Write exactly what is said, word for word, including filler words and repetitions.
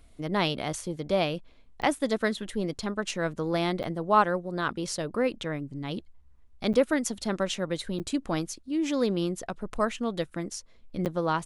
the night as through the day, as the difference between the temperature of the land and the water will not be so great during the night, and difference of temperature between two points usually means a proportional difference in the velocity